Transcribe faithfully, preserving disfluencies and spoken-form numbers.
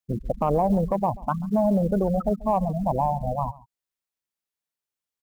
แต่ตอนแรกมึงก็บอกป่ะแม่มึงก็ดูไม่ค่อยชอบมันตั้งแต่แรกแล้วอ่ะ